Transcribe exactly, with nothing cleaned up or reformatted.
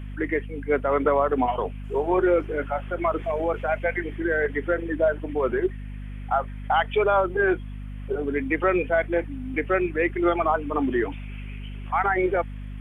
அப்ளிகேஷனுக்கு தகுந்தவாறு மாறும். ஒவ்வொரு கஸ்டமருக்கும் ஒவ்வொரு சேட்டலைட்டும் டிஃப்ரெண்ட் இதாக இருக்கும்போது ஆக்சுவலாக வந்து டிஃப்ரெண்ட் சேட்டலைட் டிஃப்ரெண்ட் வெஹிக்கிள் வேணும் லான்ச் பண்ண முடியும். ஆனால் இங்கே